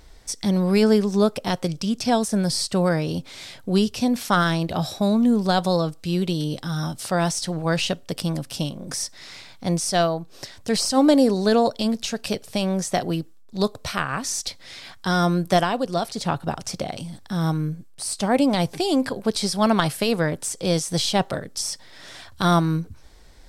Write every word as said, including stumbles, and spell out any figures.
and really look at the details in the story, we can find a whole new level of beauty uh, for us to worship the King of Kings. And so there's so many little intricate things that we look past um, that I would love to talk about today. Um, starting, I think, which is one of my favorites, is the shepherds. Um,